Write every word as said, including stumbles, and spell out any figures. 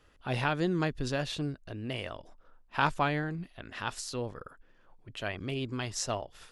I have in my possession a nail, half iron and half silver, which I made myself.